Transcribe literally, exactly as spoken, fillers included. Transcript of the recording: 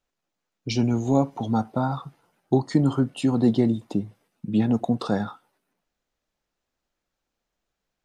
Je ne vois, pour ma part, aucune rupture d'égalité, bien au contraire.